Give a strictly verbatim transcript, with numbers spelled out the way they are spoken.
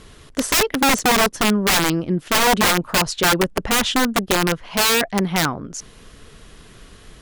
The sight of Miss Middleton running inflamed young Crossjay with the passion of the game of hare and hounds.